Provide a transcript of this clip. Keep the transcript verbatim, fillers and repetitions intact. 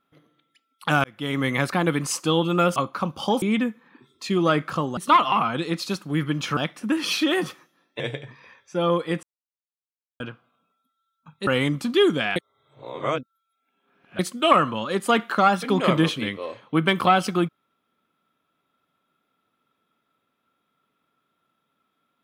uh, gaming has kind of instilled in us a compulsion to like collect. It's not odd. It's just we've been trained to this shit. So it's trained to do that. All right. It's normal. It's like classical conditioning. People. We've been classically